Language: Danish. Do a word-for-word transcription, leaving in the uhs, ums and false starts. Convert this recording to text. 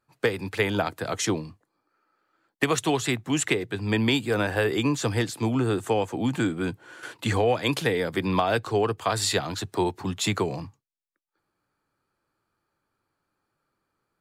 bag den planlagte aktion. Det var stort set budskabet, men medierne havde ingen som helst mulighed for at få uddøbet de hårde anklager ved den meget korte presseseance på Politigården.